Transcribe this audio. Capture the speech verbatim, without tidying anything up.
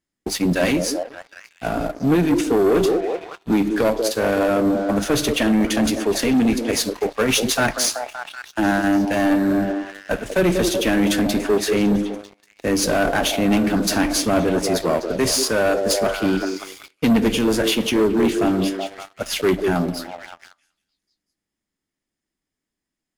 fourteen days. Uh, moving forward, we've got um, on the first of January twenty fourteen, we need to pay some corporation tax, and then at the thirty-first of January twenty fourteen, there's uh, actually an income tax liability as well. But this uh, this lucky individual is actually due a refund of three pounds.